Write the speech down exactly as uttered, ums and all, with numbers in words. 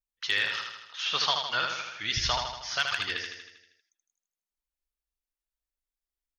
Pierre, soixante-neuf, huit cents Saint-Priest.